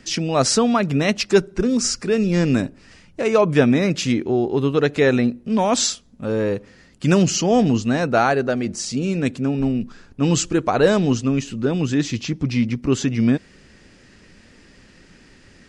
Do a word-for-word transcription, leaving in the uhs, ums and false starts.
estimulação magnética transcraniana. E aí, obviamente, o, o doutora Kellen, nós, é, que não somos, né, da área da medicina, que não, não, não nos preparamos, não estudamos esse tipo de, de procedimento,